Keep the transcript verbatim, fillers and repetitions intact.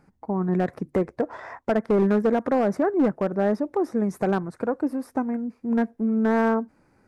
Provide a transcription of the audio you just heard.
con el arquitecto para que él nos dé la aprobación y de acuerdo a eso pues le instalamos. Creo que eso es también una, una